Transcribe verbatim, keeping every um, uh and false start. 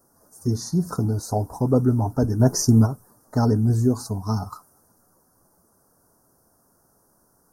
Ces chiffres ne sont probablement pas des maxima, car les mesures sont rares.